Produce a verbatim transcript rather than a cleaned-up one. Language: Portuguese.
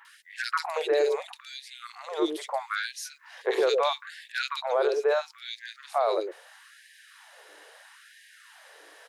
Já tô com ideias muito boas, um minuto de conversa. Eu já tô, já tô com várias ideias boas, mas me fala.